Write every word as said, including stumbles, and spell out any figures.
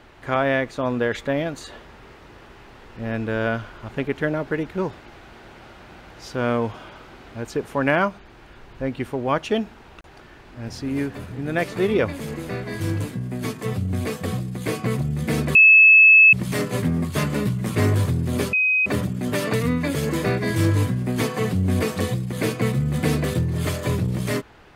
kayaks on their stance, and uh, I think it turned out pretty cool. So that's it for now. Thank you for watching, and see you in the next video.